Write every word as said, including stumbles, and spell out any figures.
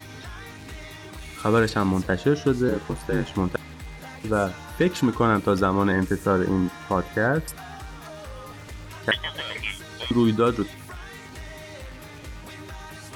خبرش هم منتشر شده، پستش منتشر و فکر میکنم تا زمان انتشار این پادکست رویداد رو